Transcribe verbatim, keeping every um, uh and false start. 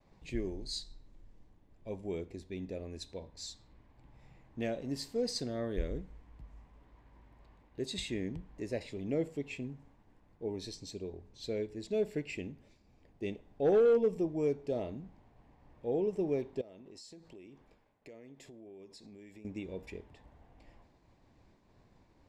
joules of work has been done on this box. Now in this first scenario, let's assume there's actually no friction or resistance at all. So if there's no friction, then all of the work done, all of the work done is simply going towards moving the object.